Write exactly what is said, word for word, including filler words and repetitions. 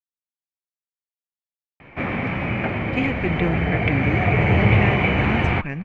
She had been doing her duty and had, in consequence,